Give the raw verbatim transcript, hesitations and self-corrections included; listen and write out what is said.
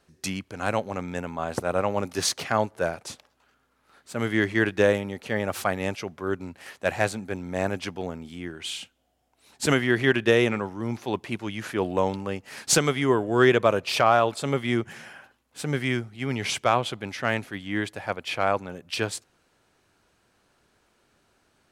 deep, and I don't want to minimize that. I don't want to discount that. Some of you are here today and you're carrying a financial burden that hasn't been manageable in years. Some of you are here today and in a room full of people you feel lonely. Some of you are worried about a child. Some of you, some of you, you and your spouse have been trying for years to have a child and it just